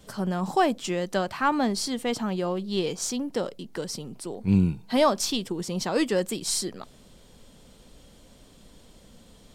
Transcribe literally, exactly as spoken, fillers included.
可能会觉得他们是非常有野心的一个星座，嗯，很有企图心。小玉觉得自己是吗？